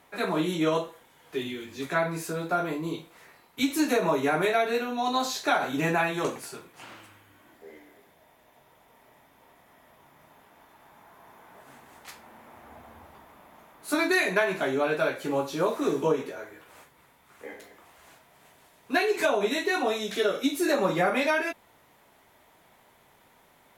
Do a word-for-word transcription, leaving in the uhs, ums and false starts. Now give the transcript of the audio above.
でもいいよっていう時間にするためにいつでもやめられるものしか入れないようにするんです。それで何か言われたら気持ちよく動いてあげる。何かを入れてもいいけどいつでもやめられる